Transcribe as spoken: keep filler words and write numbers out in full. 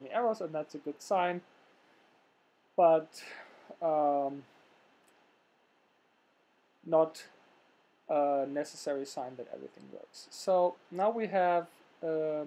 errors, and that's a good sign. But um, not a necessary sign that everything works. So now we have uh,